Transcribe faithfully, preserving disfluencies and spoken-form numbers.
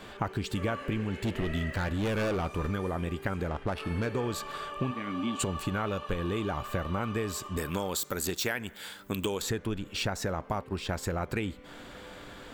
A câștigat primul titlu din carieră la turneul american de la Flushing Meadows, unde a învins-o în finală pe Leila Fernandez, de nouăsprezece ani, în două seturi, șase la patru, șase la trei.